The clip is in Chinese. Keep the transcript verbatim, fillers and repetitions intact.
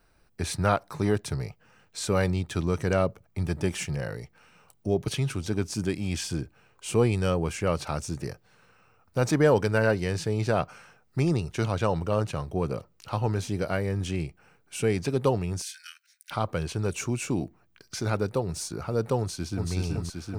It's not clear to me, so I need to look it up in the dictionary. 我不清楚这个字的意思，所以呢，我需要查字典。那这边我跟大家延伸一下 meaning， 就好像我们刚刚讲过的，它后面是一个 ing， 所以这个动名词呢，它本身的出处是它的动词，它的动词是 mean，